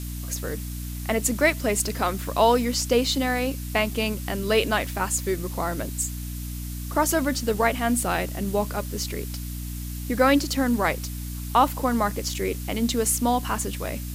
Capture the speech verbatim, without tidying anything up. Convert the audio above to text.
Oxford, and it's a great place to come for all your stationery, banking, and late-night fast food requirements. Cross over to the right-hand side and walk up the street. You're going to turn right, off Cornmarket Street and into a small passageway.